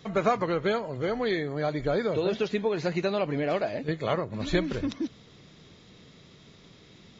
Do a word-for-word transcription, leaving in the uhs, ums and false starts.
Empezar porque os veo, os veo muy, muy alicaídos. Todo ¿eh? Esto es tiempo que le estás quitando a la primera hora, ¿eh? Sí, claro, como siempre.